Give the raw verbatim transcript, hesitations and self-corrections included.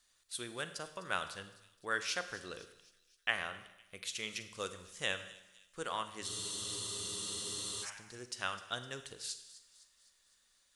So he went up a mountain where a shepherd lived, and, exchanging clothing with him, put on his into the town unnoticed.